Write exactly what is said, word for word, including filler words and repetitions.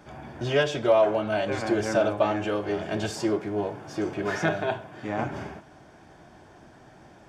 You guys should go out one night and just do a set of Bon Jovi and just see what people see what people say. Yeah.